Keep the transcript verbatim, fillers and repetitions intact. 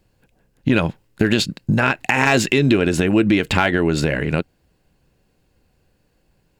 you know, they're just not as into it as they would be if Tiger was there, you know.